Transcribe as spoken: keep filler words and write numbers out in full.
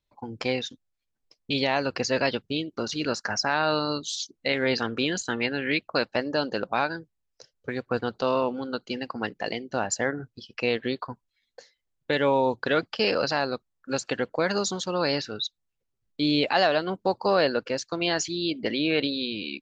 con queso. Y ya lo que es el gallo pinto, sí, los casados, el rice and beans también es rico, depende de donde lo hagan, porque pues no todo el mundo tiene como el talento de hacerlo y que quede rico. Pero creo que, o sea, lo- los que recuerdo son solo esos. Y al hablando un poco de lo que es comida así, delivery,